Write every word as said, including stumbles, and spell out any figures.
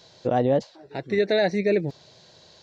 ହାତୀ ଯେତେବେଳେ ଆସିକି କାଲି